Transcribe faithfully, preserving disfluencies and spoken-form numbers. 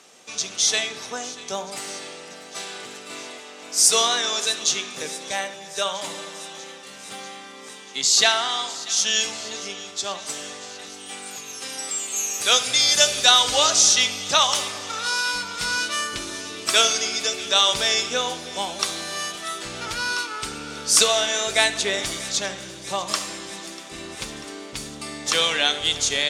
究竟谁会懂所有真情的感动，也消失无影中。等你等到我心痛，等你等到没有梦，所有感觉已成空，就让一切